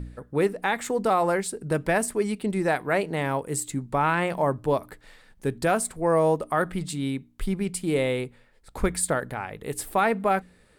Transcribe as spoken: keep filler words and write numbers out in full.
With actual dollars, the best way you can do that right now is to buy our book, The Dust World R P G P B T A Quick Start Guide. It's five bucks.